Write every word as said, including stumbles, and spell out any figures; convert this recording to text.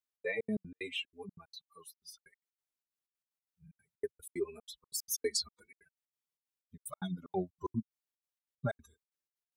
Damnation, what am I supposed to say? I get the feeling I'm supposed to say something here. You find an old boot, plant it.